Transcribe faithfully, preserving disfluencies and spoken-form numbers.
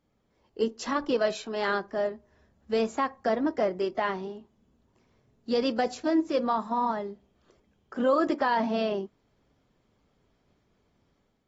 इच्छा के वश में आकर वैसा कर्म कर देता है। यदि बचपन से माहौल क्रोध का है